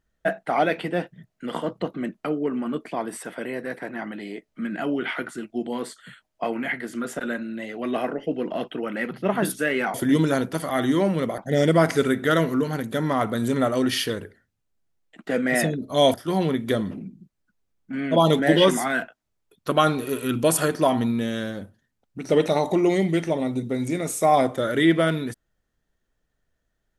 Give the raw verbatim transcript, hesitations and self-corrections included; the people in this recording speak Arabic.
لا، تعالى كده نخطط من اول ما نطلع للسفريه ديت هنعمل ايه، من اول حجز الجو باص، او نحجز مثلا، ولا هنروحوا بالقطر، ولا ايه بتطرح بص، ازاي في يعني؟ اليوم اللي هنتفق على اليوم ونبعت انا هنبعت للرجاله ونقول لهم هنتجمع على البنزين اللي على اول الشارع. تمام. مثلا اه اطلعهم ونتجمع. امم طبعا الجو ماشي باص، معاه. طبعا الباص هيطلع من بيطلع بيطلع هو كل يوم بيطلع من عند البنزينة الساعة تقريبا